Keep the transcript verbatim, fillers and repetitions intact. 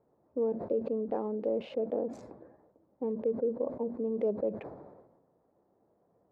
were taking down their shutters and people were opening their bedroom.